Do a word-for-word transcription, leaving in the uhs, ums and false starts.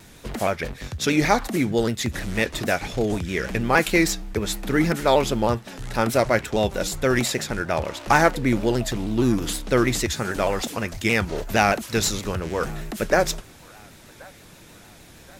project. So you have to be willing to commit to that whole year. In my case, it was three hundred dollars a month, times that by twelve, that's three thousand six hundred dollars. I have to be willing to lose three thousand six hundred dollars on a gamble that this is going to work. But that's